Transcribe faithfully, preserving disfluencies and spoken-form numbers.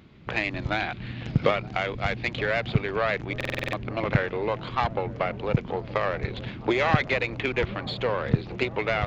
pain in that. But I, I think you're absolutely right. We don't want the military to look hobbled by political authorities. We are getting two different stories. The people down